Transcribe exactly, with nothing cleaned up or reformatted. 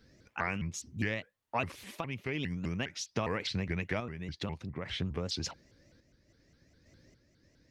And yeah, I have a funny feeling the next direction they're going to go in is Jonathan Gresham versus